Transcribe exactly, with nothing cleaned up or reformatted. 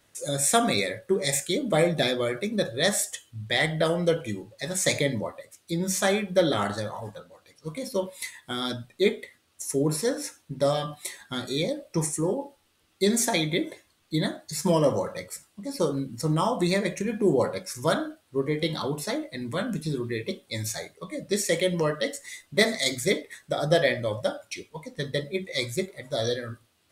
uh, some air to escape while diverting the rest back down the tube as a second vortex inside the larger outer vortex. Okay, so uh, it forces the uh, air to flow inside it in a smaller vortex. Okay, so so now we have actually two vortex, one rotating outside and one which is rotating inside. Okay, this second vortex then exit the other end of the tube. Okay, then, then it exit at the other end